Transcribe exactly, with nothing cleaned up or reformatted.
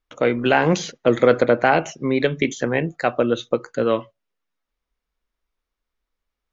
Collblancs, els retratats miren fixament cap a l'espectador.